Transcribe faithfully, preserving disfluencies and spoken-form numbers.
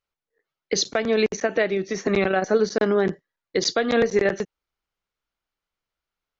Espainol izateari utzi zeniola azaldu zenuen, espainolez idatzitako liburuak irakurri zituen.